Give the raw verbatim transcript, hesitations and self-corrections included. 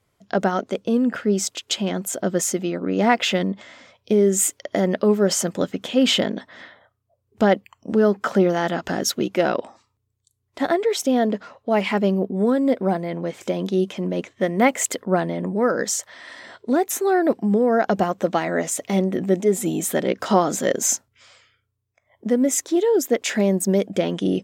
about the increased chance of a severe reaction is an oversimplification, but we'll clear that up as we go. To understand why having one run-in with dengue can make the next run-in worse, let's learn more about the virus and the disease that it causes. The mosquitoes that transmit dengue